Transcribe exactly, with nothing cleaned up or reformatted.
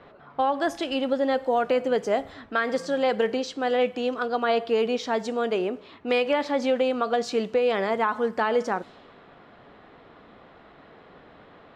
August ഇരുപതിന് കോട്ടയത്ത് വെച്ച് മാഞ്ചസ്റ്ററിലെ ബ്രിട്ടീഷ് മലയാളി ടീം അംഗമായ കെ ഡി ഷാജിമോന്റെയും മേഘല ഷാജിയുടെയും മകൾ ശില്പയെയാണ് രാഹുൽ താലി ചാർത്തത്.